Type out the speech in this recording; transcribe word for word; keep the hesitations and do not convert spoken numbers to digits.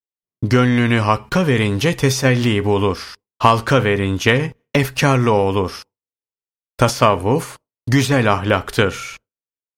Gönlünü Hakk'a verince teselli bulur. Halka verince efkarlı olur. Tasavvuf güzel ahlaktır.